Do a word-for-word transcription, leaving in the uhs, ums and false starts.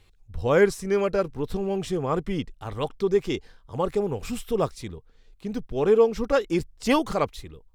ভয়ের সিনেমাটার প্রথম অংশে মারপিট আর রক্ত দেখে আমার কেমন অসুস্থ লাগছিল, কিন্তু পরের অংশটা এর চেয়েও খারাপ ছিল।